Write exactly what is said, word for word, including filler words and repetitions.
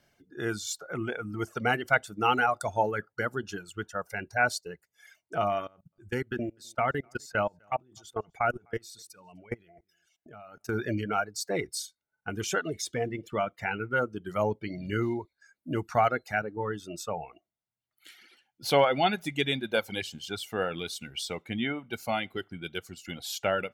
is with the manufacture of non-alcoholic beverages, which are fantastic. Uh, they've been starting to sell, probably just on a pilot basis still, I'm waiting, uh, to in the United States. And they're certainly expanding throughout Canada. They're developing new new product categories and so on. So I wanted to get into definitions just for our listeners. So can you define quickly the difference between a startup